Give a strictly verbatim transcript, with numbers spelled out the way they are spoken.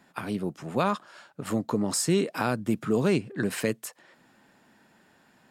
arrivent au pouvoir, vont commencer à déplorer le fait